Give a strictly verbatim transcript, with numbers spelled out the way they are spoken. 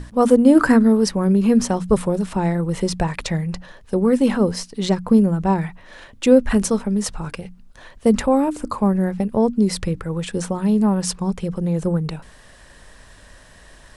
While the newcomer was warming himself before the fire with his back turned, the worthy host, Jacquin Labarre, drew a pencil from his pocket, then tore off the corner of an old newspaper which was lying on a small table near the window.